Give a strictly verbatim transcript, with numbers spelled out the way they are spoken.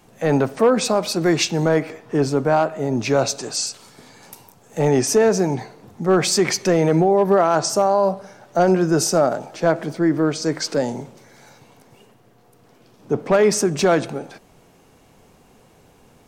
And the first observation you make is about injustice. And he says in verse sixteen, and moreover I saw under the sun, chapter three, verse sixteen, the place of judgment.